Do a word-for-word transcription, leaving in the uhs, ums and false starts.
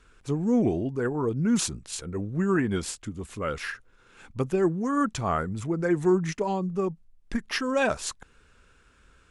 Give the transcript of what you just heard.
As a rule, they were a nuisance and a weariness to the flesh, but there were times when they verged on the picturesque.